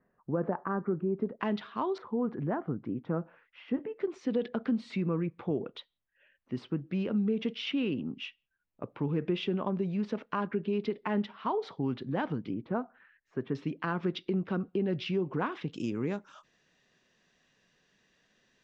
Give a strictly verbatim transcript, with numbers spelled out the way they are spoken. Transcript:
whether aggregated and household-level data should be considered a consumer report. This would be a major change. A prohibition on the use of aggregated and household-level data, such as the average income in a geographic area,